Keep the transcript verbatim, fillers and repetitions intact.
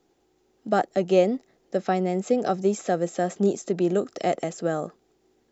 but again the financing of these services needs to be looked at as well